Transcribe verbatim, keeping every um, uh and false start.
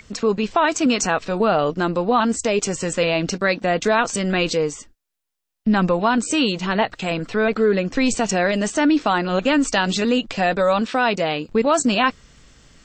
will be fighting it out for world number one status as they aim to break their droughts in majors. Number one seed Halep came through a grueling three-setter in the semi-final against Angelique Kerber on Friday, with Wozniacki